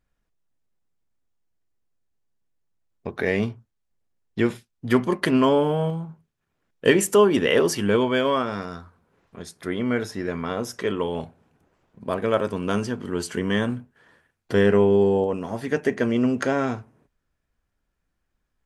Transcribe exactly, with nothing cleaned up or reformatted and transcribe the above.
Ok. Yo, yo porque no he visto videos y luego veo a, a streamers y demás que lo, valga la redundancia, pues lo streamean. Pero no, fíjate que a mí nunca.